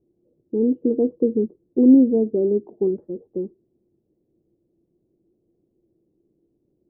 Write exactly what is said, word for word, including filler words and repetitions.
Menschenrechte sind universelle Grundrechte.